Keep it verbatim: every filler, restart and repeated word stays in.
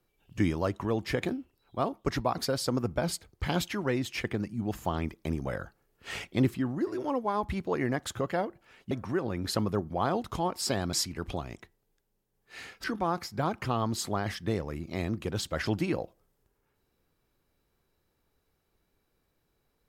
Do you like grilled chicken? Well, ButcherBox has some of the best pasture-raised chicken that you will find anywhere. And if you really want to wow people at your next cookout, you're grilling some of their wild-caught salmon cedar plank. ButcherBox.com slash daily and get a special deal.